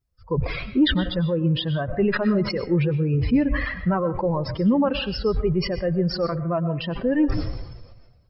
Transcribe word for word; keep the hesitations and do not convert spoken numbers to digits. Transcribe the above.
и шмат чаго іншага. Тэлефануйце ў жывы эфір на валкомаўскі нумар шестьсот пятьдесят один сорок два ноль четыре.